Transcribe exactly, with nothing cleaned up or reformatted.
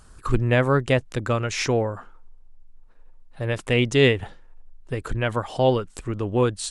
They could never get the gun ashore, and if they did, they could never haul it through the woods.